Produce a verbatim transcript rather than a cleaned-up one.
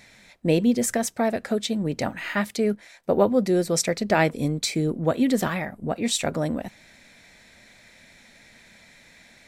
Maybe discuss private coaching. We don't have to, but what we'll do is we'll start to dive into what you desire, what you're struggling with.